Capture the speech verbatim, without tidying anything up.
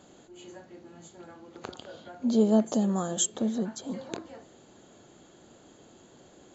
девятое мая что за день